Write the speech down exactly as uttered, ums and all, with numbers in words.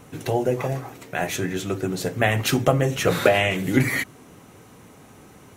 told that guy? I should have just looked at him and said, man, chúpame el chapang, dude.